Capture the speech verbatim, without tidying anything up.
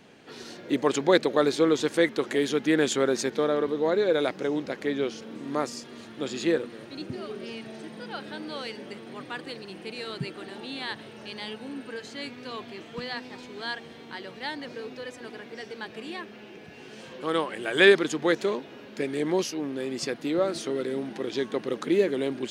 Y por supuesto, cuáles son los efectos que eso tiene sobre el sector agropecuario, eran las preguntas que ellos más nos hicieron. Ministro, eh, ¿se está trabajando el, por parte del Ministerio de Economía en algún proyecto que pueda ayudar a los grandes productores en lo que refiere al tema cría? No, no, en la ley de presupuesto tenemos una iniciativa sobre un proyecto Procría que lo ha impulsado